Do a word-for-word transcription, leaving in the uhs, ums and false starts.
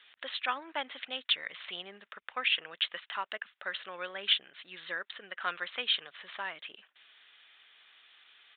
The strong bent of nature is seen in the proportion which this topic of personal relations usurps in the conversation of society.